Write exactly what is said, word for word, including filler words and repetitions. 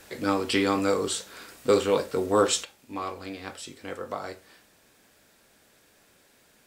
technology on those. Those are like the worst modeling apps you can ever buy.